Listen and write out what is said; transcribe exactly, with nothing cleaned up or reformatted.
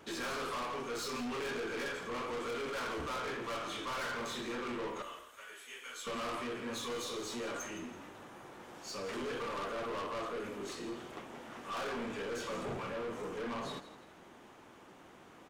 Diciamo il fatto che sono multe de drept doar hotărâri de adoptate cu participarea Consiliului Local, care fie personal, fie prin soț, soția, fiii, sau fie provocatul la partea inclusiv, are un interes patrimonial în problema